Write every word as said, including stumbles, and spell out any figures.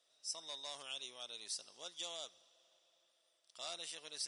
صلى الله عليه وعلى اله وسلم. والجواب قال شيخ الإسلام